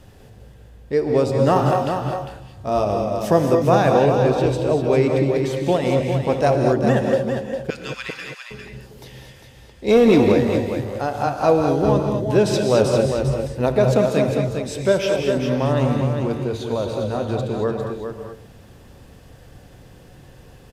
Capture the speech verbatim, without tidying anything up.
It was not uh, from the Bible. It was just a way to explain what that word meant. Because nobody knew. Anyway, I, I, I want this lesson, and I've got something, something special in mind with this lesson, not just a word.